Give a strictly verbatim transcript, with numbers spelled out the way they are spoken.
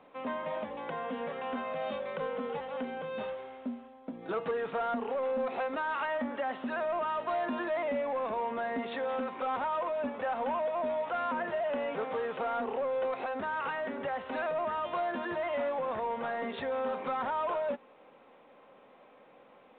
لطيف الروح ما عنده سوى ظلي وهو من شوفها وده وغالي. لطيف الروح ما عنده سوى ظلي وهو من شوفها